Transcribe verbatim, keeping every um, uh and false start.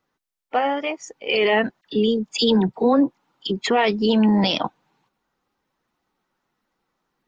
Padres eran Lee Jin-kun y Chua Jin-neo.